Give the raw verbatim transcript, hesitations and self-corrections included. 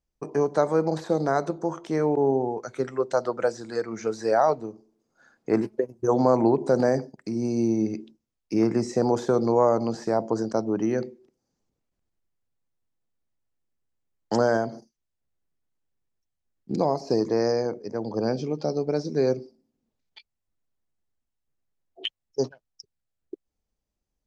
Eu tava emocionado porque o, aquele lutador brasileiro, o José Aldo, ele perdeu uma luta, né? E, e ele se emocionou a anunciar a aposentadoria. É, nossa, ele é, ele é um grande lutador brasileiro.